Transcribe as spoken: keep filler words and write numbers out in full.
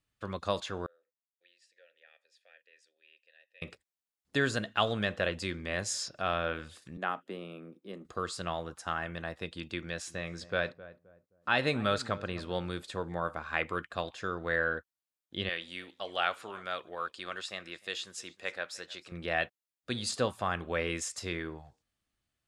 from a culture where we used to go to the office five days a week, and I think there's an element that I do miss of not being in person all the time, and I think you do miss things, but I think most companies will move toward more of a hybrid culture where, you know, you allow for remote work, you understand the efficiency pickups that you can get, but you still find ways to